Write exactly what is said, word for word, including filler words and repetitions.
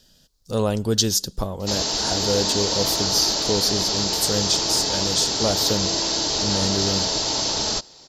The Languages Department at Havergal offers courses in French, Spanish, Latin, and Mandarin.